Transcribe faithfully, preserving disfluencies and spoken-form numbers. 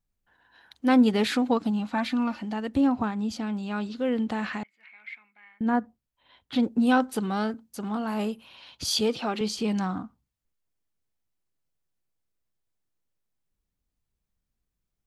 那你的生活肯定发生了很大的变化。你想，你要一个人带孩子，还要上班，那这你要怎么怎么来协调这些呢？